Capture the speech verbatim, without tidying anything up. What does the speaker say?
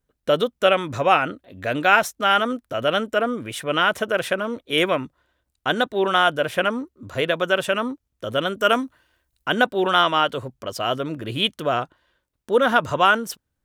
तदुत्तरं भवान् गङ्गास्नानं तदनन्तरं विश्वनाथदर्शनम् एवम् अन्नपूर्णादर्शनं भैरवदर्शनं तदनन्तरम् अन्नपूर्णामातुः प्रसादं गृहीत्वा पुनः भवान्